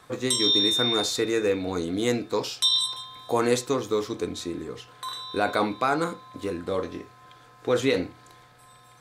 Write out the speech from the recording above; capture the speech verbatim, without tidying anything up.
y utilizan una serie de movimientos con estos dos utensilios, la campana y el dorje. Pues bien,